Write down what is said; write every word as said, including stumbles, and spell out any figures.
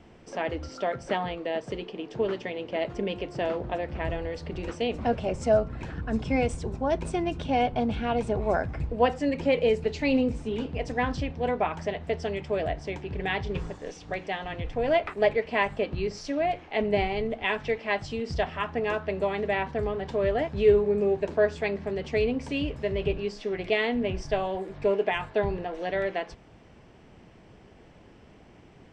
Decided to start selling the City Kitty toilet draining kit to make it so other cat owners could do the same. Okay, so I'm curious, what's in the kit and how does it work? What's in the kit is the training seat. It's a round shaped litter box and it fits on your toilet. So if you can imagine, you put this right down on your toilet, let your cat get used to it, and then after your cat's used to hopping up and going to the bathroom on the toilet, you remove the first ring from the training seat, then they get used to it again. They still go to the bathroom in the litter that's